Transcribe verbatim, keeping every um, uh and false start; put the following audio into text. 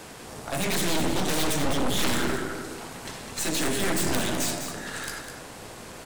I think as we look at what you here, since you're here tonight,